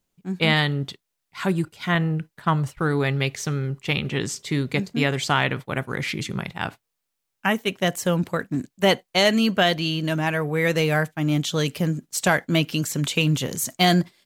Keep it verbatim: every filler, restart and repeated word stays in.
mm-hmm. and how you can come through and make some changes to get mm-hmm. to the other side of whatever issues you might have. I think that's so important that anybody, no matter where they are financially, can start making some changes. And